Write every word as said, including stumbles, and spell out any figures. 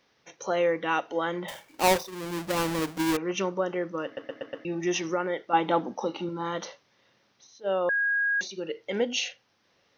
player.blend. Also, when you download the original Blender, but you just run it by double clicking that. So, first you go to image,